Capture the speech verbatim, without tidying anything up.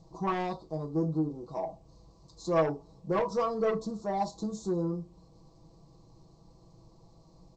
crack, and a good greeting call. So don't try and go too fast, too soon.